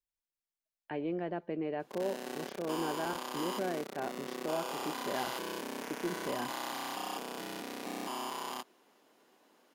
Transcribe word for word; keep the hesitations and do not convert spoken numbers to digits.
Haien garapenerako oso ona da lurra eta hostoak zikintzea.